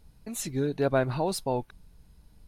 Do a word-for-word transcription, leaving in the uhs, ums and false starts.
Der Einzige, der beim Hausbau